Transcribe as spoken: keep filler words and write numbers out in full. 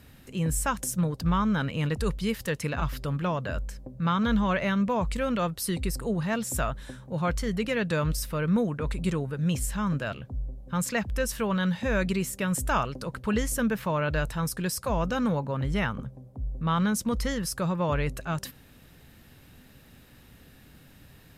insats mot mannen enligt uppgifter till Aftonbladet. Mannen har en bakgrund av psykisk ohälsa och har tidigare dömts för mord och grov misshandel. Han släpptes från en högriskanstalt och polisen befarade att han skulle skada någon igen. Mannens motiv ska ha varit att